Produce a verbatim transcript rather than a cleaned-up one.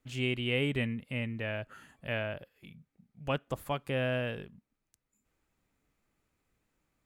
G eighty-eight and and uh, uh, what the fuck? Uh,